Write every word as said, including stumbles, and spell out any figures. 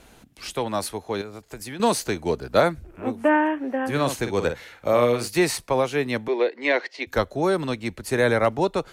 что у нас выходит? Это девяностые годы, да? Да, да. девяностые годы. Здесь положение было не ахти какое, многие потеряли работу.